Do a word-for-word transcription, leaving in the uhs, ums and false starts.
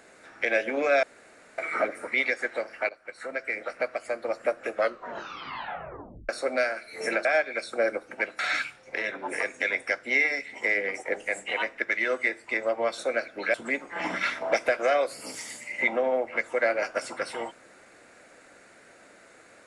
en ayuda a las familias, ¿cierto? A las personas que la están pasando bastante mal. La zona, en la, en la zona de los, de los el, el, el hincapié eh, en, en, en este periodo que, que vamos a zonas rurales va a estar dado si no mejora la, la situación.